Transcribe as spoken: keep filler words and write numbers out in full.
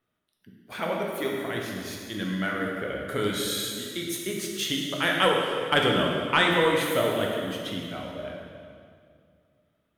How are the fuel prices in America? 'Cause it's it's cheap. I I I don't know. I've always felt like it was cheap out there.